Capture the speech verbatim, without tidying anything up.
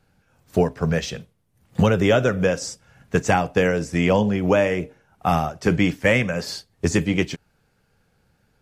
for permission. One of the other myths that's out there is the only way uh, to be famous is if you get your